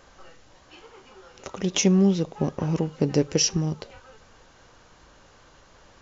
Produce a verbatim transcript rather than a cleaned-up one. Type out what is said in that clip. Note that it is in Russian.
включи музыку группы депеш мод